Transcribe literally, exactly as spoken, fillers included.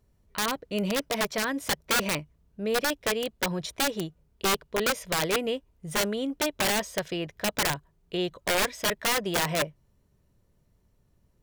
आप इन्हें पहचान सकते हैं। मेरे करीब पहुंचते ही एक पुलिस वाले ने जमीन पे पड़ा सफेद कपड़ा एक और सरका दिया है।